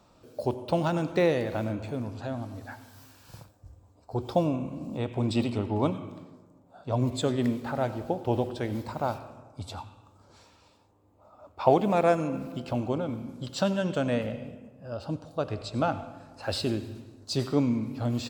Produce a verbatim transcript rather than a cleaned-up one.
고통하는 때라는 표현으로 사용합니다. 고통의 본질이 결국은 영적인 타락이고 도덕적인 타락이죠. 바울이 말한 이 경고는 이천 년 전에 선포가 됐지만 사실 지금 현실